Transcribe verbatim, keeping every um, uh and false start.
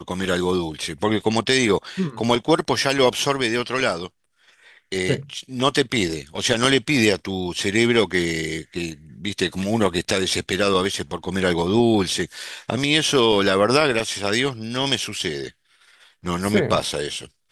comer algo dulce, porque como te digo, Mm, como el cuerpo ya lo absorbe de otro lado, eh, sí, no te pide, o sea, no le pide a tu cerebro que, que, viste, como uno que está desesperado a veces por comer algo dulce. A mí eso, la verdad, gracias a Dios, no me sucede. No, no sí. me pasa eso.